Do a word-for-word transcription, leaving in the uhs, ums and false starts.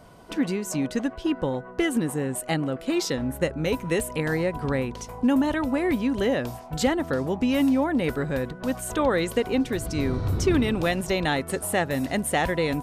Introduce you to the people, businesses, and locations that make this area great. No matter where you live, Jennifer will be in your neighborhood with stories that interest you. Tune in Wednesday nights at seven and Saturday and